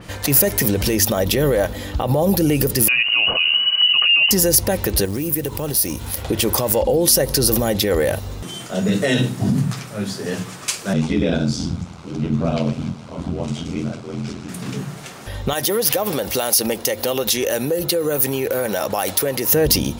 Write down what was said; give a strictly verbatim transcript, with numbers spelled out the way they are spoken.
to effectively place Nigeria among the League of Development. It is expected to review the policy, which will cover all sectors of Nigeria. At the end, I say, Nigerians will be proud of what we are going to do. Nigeria's government plans to make technology a major revenue earner by twenty thirty